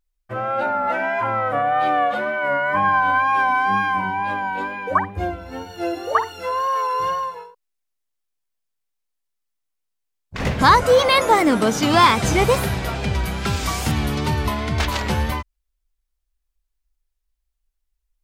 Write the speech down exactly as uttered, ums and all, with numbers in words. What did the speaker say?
パーティーメンバーの募集はあちらです。